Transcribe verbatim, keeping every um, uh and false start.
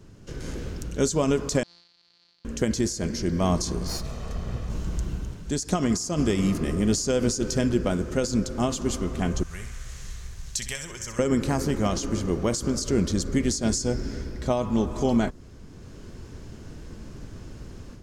as one of ten twentieth century martyrs. This coming Sunday evening, in a service attended by the present Archbishop of Canterbury, together with the Roman Catholic Archbishop of Westminster and his predecessor, Cardinal Cormac